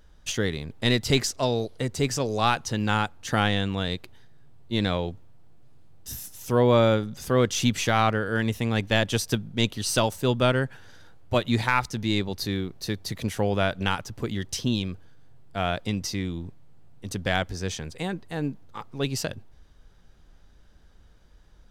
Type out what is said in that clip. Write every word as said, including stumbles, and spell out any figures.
frustrating, and it takes a it takes a lot to not try and like, you know, th- throw a throw a cheap shot or, or anything like that just to make yourself feel better. But you have to be able to to to control that, not to put your team uh, into into bad positions. And and uh, like you said,